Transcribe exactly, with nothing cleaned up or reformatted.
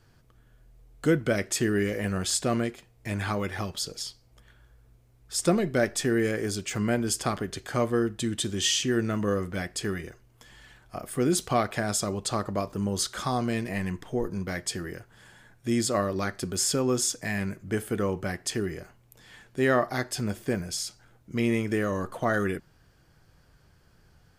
Good bacteria in our stomach and how it helps us. Stomach bacteria is a tremendous topic to cover due to the sheer number of bacteria. Uh, for this podcast, I will talk about the most common and important bacteria. These are Lactobacillus and Bifidobacteria. They are actinothenous, meaning they are acquired at